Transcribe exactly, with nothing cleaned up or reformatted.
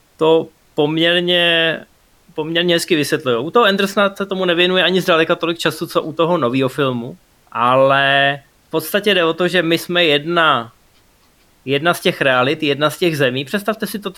to poměrně, poměrně hezky vysvětluje. U toho Andersona se tomu nevěnuje ani zdaleka tolik času, co u toho nového filmu, ale v podstatě jde o to, že my jsme jedna, jedna z těch realit, jedna z těch zemí. Představte si to